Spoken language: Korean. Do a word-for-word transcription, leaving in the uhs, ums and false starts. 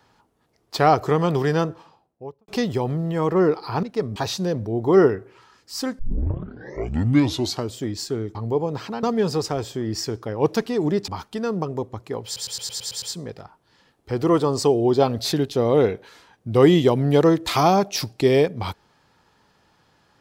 자, 그러면 우리는 어떻게 염려를 안 하게 자신의 목을 쓸 않으면서 살 수 있을 방법은 하나면서 살 수 있을까요? 어떻게 우리 맡기는 방법밖에 없습니다. 베드로전서 오 장 칠 절 너희 염려를 다 주께 맡